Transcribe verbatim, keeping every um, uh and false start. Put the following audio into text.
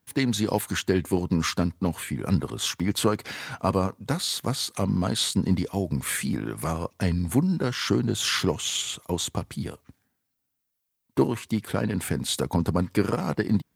Auf dem sie aufgestellt wurden, stand noch viel anderes Spielzeug, aber das, was am meisten in die Augen fiel, war ein wunderschönes Schloss aus Papier. Durch die kleinen Fenster konnte man gerade in